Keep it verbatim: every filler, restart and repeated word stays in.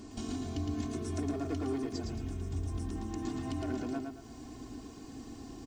मला तर कळू द्यायचं नाही, कारण त्यांना